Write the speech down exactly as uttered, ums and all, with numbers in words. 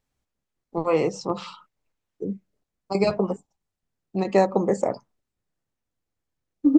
Pues, uf, me quedo con, bes- me quedo con besar.